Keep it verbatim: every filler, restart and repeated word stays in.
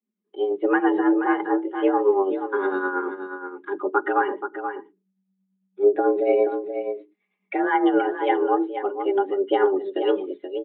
En Semana Santa íbamos a, a Copacabana. Entonces, cada año lo hacíamos porque nos sentíamos felices.